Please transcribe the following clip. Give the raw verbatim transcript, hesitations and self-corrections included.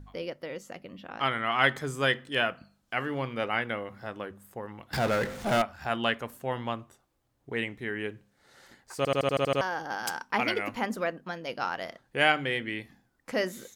they get their second shot. I don't know. I because like yeah, everyone that I know had like four had a uh, had like a four month waiting period. So uh, I, I think it know. depends where when they got it. Yeah, maybe. Because